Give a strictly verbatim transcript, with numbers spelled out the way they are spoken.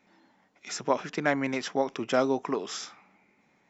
it's about fifty nine minutes' walk to Jago Close